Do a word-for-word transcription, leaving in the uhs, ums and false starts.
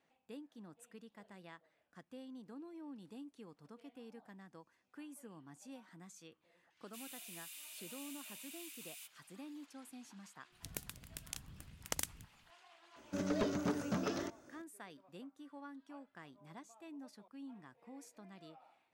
電気の作り方や家庭にどのように電気を届けているかなどクイズを交え話し、子どもたちが手動の発電機で発電に挑戦しました。関西電気保安協会奈良支店の職員が講師となり、